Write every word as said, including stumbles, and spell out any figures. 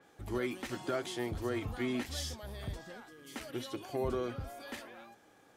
Great production, great beats. Mister Porter